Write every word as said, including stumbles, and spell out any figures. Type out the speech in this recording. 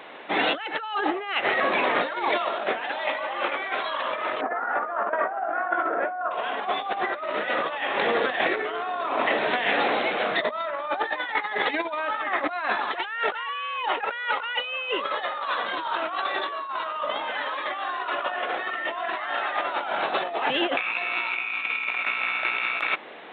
Let go of his neck. You want to come on? Come on, buddy! Come on, buddy! See?